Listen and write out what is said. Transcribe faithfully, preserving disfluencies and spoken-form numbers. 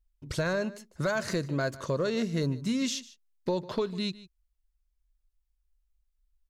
پلنت و خدمتکارای هندیش با کلی